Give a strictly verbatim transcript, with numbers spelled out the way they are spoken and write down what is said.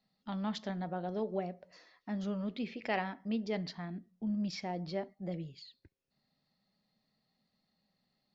El nostre navegador web ens ho notificarà mitjançant un missatge d'avís.